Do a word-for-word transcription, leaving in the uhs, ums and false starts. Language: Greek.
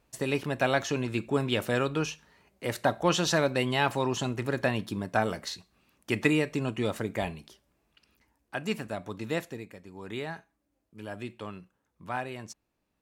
στελέχη μεταλλάξεων ειδικού ενδιαφέροντος, επτακόσια σαράντα εννέα αφορούσαν τη Βρετανική μετάλλαξη και τρία την Νοτιοαφρικάνικη. Αντίθετα από τη δεύτερη κατηγορία, δηλαδή των variants